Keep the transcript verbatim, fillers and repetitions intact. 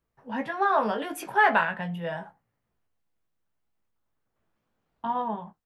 我还真忘了，六七块吧，感觉。哦，